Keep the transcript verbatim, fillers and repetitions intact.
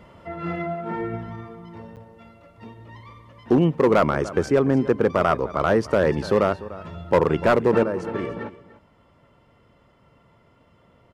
Un programa especialmente preparado para esta emisora por Ricardo de la Espriella.